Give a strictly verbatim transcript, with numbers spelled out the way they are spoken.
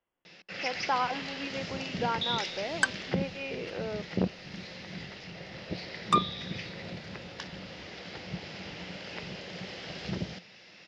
शायद ताल मूवी में कोई गाना आता है उसमें आ,